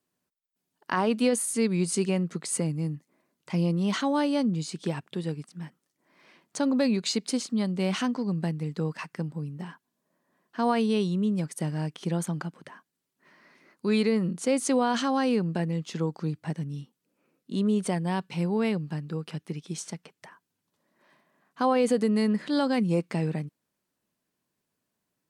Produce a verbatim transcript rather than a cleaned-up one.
아이디어스 뮤직 앤 북스에는 당연히 하와이안 뮤직이 압도적이지만 천구백육십, 칠십 년대 한국 음반들도 가끔 보인다. 하와이의 이민 역사가 길어서인가 보다. 우일은 재즈와 하와이 음반을 주로 구입하더니 이미자나 배호의 음반도 곁들이기 시작했다. 하와이에서 듣는 흘러간 옛 가요란